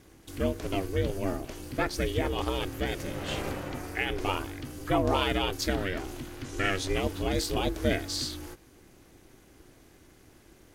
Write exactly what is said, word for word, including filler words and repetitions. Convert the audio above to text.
Built for the real world. That's the Yamaha Advantage. And by Go Ride Ontario. There's no place like this.